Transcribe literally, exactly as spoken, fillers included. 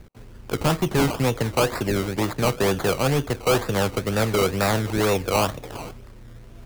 The computational complexities of these methods are only proportional to the number of non-zero blocks.